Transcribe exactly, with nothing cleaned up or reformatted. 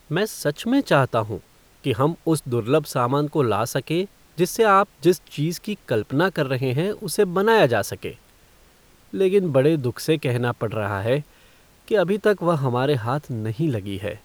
मैं सच में चाहता हूँ कि हम उस दुर्लभ सामान को ला सकें जिससे आप जिस चीज़ की कल्पना कर रहे हैं उसे बनाया जा सके, लेकिन बड़े दुख से कहना पड़ रहा है कि अभी तक वह हमारे हाथ नहीं लगी है।